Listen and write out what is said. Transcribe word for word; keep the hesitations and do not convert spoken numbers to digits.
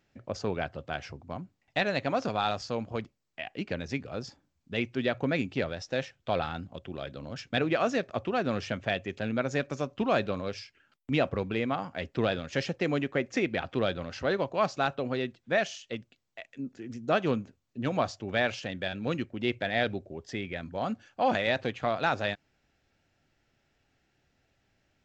a szolgáltatásokban. Erre nekem az a válaszom, hogy igen, ez igaz, de itt ugye akkor megint ki a vesztes? Talán a tulajdonos. Mert ugye azért a tulajdonos sem feltétlenül, mert azért az a tulajdonos, mi a probléma egy tulajdonos esetén, mondjuk, ha egy cé bé á tulajdonos vagyok, akkor azt látom, hogy egy, vers, egy, egy nagyon nyomasztó versenyben mondjuk úgy éppen elbukó cégem van, ahelyett, hogyha Lázár